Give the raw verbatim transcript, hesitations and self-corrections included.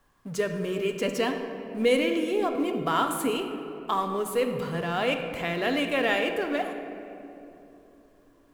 جب میرے چچا میرے لیے اپنے باغ سے آموں سے بھرا ایک تھیلا لے کر آئے تو میں